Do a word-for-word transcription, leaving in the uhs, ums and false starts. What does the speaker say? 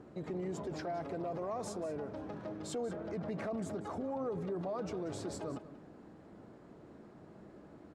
you can use to track another oscillator. So it, it becomes the core of your modular system.